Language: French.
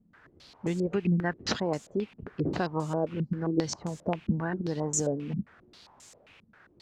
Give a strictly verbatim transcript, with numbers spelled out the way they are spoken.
Le niveau de la nappe phréatique est favorable aux inondations temporaires de la zone.